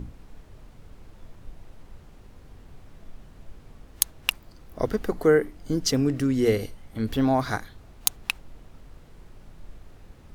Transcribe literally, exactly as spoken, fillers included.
Opepekwer nchemudu ye mpem oha.